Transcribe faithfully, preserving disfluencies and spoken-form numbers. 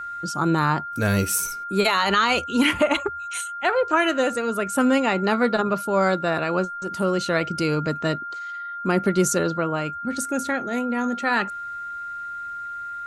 on that. Nice. Yeah. And I, you know, every, every part of this, it was like something I'd never done before that I wasn't totally sure I could do, but that my producers were like, we're just going to start laying down the tracks.